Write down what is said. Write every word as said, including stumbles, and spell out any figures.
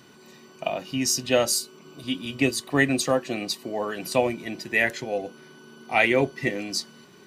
Uh, he suggests, he, he gives great instructions for installing into the actual I O pins